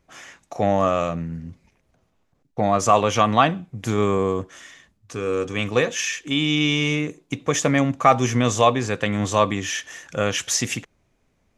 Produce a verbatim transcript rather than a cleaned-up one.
com, a, com as aulas online de, de- do inglês e, e depois também um bocado dos meus hobbies. Eu tenho uns hobbies ah, específicos